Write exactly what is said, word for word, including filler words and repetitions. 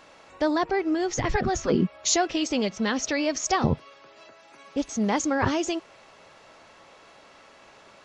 The leopard moves effortlessly, showcasing its mastery of stealth. It's mesmerizing.